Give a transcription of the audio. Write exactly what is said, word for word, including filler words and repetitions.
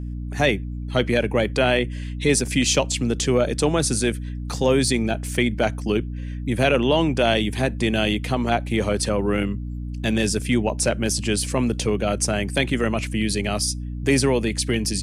hey, hope you had a great day. Here's a few shots from the tour. It's almost as if closing that feedback loop. You've had a long day, you've had dinner, you come back to your hotel room, and there's a few WhatsApp messages from the tour guide saying, thank you very much for using us. These are all the experiences